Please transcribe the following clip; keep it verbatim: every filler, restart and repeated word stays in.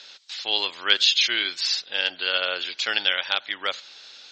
full of rich truths. And uh, as you're turning there, a happy ref.